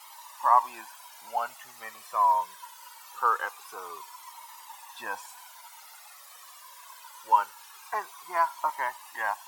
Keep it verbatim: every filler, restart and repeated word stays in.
probably is one too many songs per episode. Just one. And yeah, okay, yeah.